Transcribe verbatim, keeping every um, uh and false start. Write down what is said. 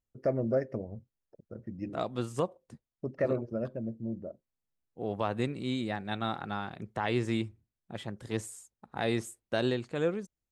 بتعمل دايت طبعا. تديله. اه بالظبط. خد كالوريز لغايه لما تموت بقى. وبعدين ايه يعني؟ انا انا انت عايز ايه عشان تخس؟ عايز تقلل كالوريز؟